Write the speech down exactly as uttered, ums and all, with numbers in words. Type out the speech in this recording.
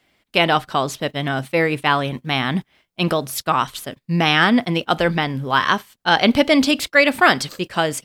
Gandalf calls Pippin a very valiant man. Ingold scoffs at man, and the other men laugh. Uh, and Pippin takes great affront because